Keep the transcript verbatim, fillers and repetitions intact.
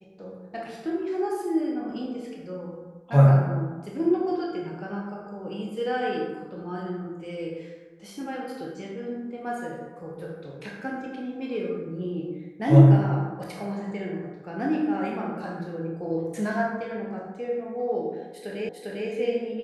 えっと、なんか人に話すのもいいんですけど、なんかあはい。の、自分のことってなかなかこう言いづらいこともあるので、私の場合はちょっと自分でまず、こうちょっと客観的に見るように、何はい。が落ち込ませてるのかとか、何が今の感情にこう繋がっているのかっていうのを、ちょっと冷静に